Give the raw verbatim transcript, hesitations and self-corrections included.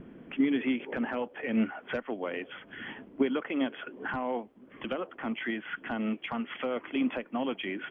community can help in several ways. We're looking at how developed countries can transfer clean technologies